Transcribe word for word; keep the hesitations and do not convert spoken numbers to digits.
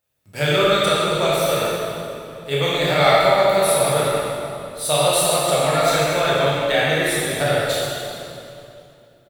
ଭେଲୋର ଚତୁଃପାର୍ଶ୍ୱରେ ଏବଂ ଏହାର ଆଖପାଖ ସହରରେ ଶହ ଶହ ଚମଡ଼ା ଶିଳ୍ପ ଏବଂ ଟ୍ୟାନେରୀ ସୁବିଧା ରହିଛି।